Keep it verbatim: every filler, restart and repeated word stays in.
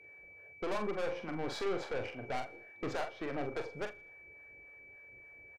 The longer version, a more serious version of that, is actually another bit of it.